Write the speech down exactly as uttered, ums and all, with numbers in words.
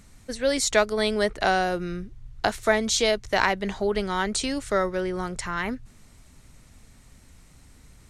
was really struggling with um, a friendship that I've been holding on to for a really long time.